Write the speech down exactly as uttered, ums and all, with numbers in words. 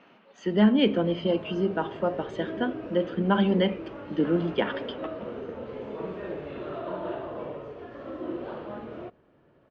Ce dernier est en effet accusé parfois par certains d'être une marionnette de l'oligarque.